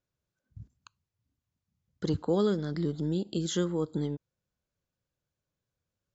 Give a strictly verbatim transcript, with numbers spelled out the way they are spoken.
приколы над людьми и животными